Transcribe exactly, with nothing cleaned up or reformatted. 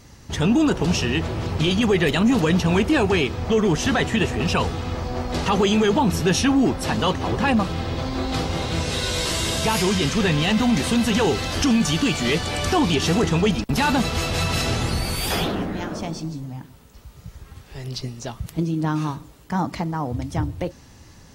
成功的同时，也意味着杨俊文成为第二位落入失败区的选手。他会因为忘词的失误惨遭淘汰吗？压轴演出的倪安东与孙自佑终极对决，到底谁会成为赢家呢？怎么样？现在心情怎么样？很紧张，很紧张哈、哦。刚好看到我们这样背。